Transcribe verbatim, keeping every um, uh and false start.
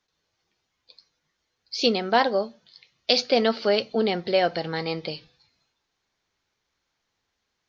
Sin embargo, este no fue un empleo permanente.